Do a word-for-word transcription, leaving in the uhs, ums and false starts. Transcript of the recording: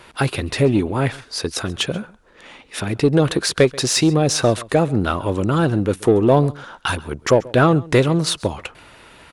"I can tell you, wife," said Sancho, "if I did not expect to see myself governor of an island before long, I would drop down dead on the spot."